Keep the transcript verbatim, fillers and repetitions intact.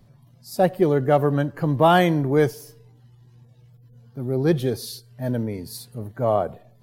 secular government combined with the religious enemies of God.